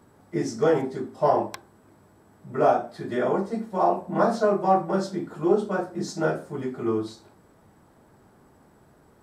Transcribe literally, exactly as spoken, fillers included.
is going to pump blood to the aortic valve. Mitral valve must be closed, but it's not fully closed.